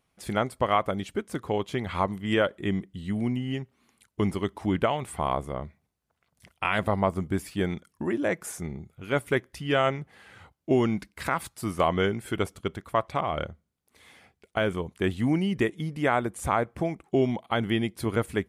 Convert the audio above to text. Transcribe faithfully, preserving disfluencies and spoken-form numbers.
Finanzberater an die Spitze Coaching haben wir im Juni unsere Cool-Down-Phase. Einfach mal so ein bisschen relaxen, reflektieren und Kraft zu sammeln für das dritte Quartal. Also der Juni, der ideale Zeitpunkt, um ein wenig zu reflektieren,